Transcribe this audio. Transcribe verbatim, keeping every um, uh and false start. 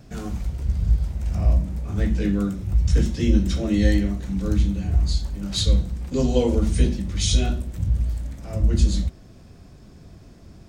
Um, I think they were fifteen and twenty-eight on conversion downs. You know, so a little over fifty percent, uh, which is